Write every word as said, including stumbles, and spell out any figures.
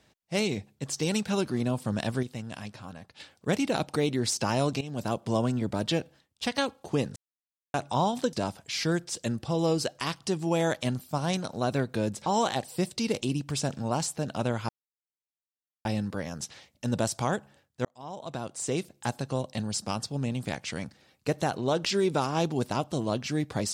Hey, it's Danny Pellegrino from Everything Iconic. Ready to upgrade your style game without blowing your budget? Check out Quince. Got all the stuff, shirts and polos, activewear, and fine leather goods, all at fifty to eighty percent less than other high-end brands. And the best part? They're all about safe, ethical, and responsible manufacturing. Get that luxury vibe without the luxury price